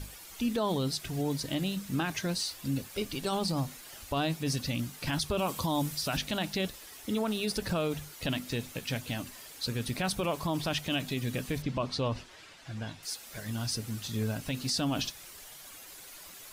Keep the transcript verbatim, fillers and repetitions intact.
fifty dollars towards any mattress. You can get fifty dollars off by visiting casper.com slash connected, and you want to use the code connected at checkout. So go to casper.com slash connected, you'll get fifty bucks off, and that's very nice of them to do that. Thank you so much.